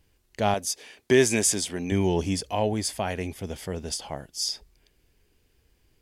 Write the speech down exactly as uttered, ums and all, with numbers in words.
God's business is renewal. He's always fighting for the furthest hearts.